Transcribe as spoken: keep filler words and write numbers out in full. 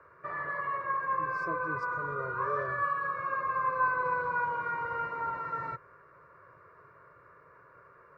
Something's coming over there.